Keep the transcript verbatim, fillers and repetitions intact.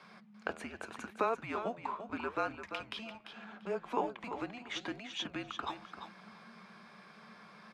עצי הצפצפה בירוק ולבן דקיקים, והגבעות בגוונים משתנים שבין כחול.